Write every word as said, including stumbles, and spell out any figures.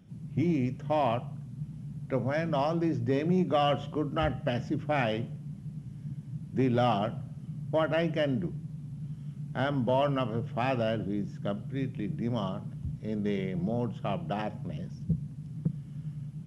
He thought that when all these demigods could not pacify the Lord, what I can do? I am born of a father who is completely demon in the modes of darkness.